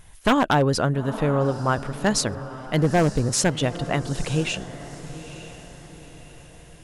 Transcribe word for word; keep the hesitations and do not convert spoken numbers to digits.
thought I was under the ferule of my professor and developing a subject of amplification.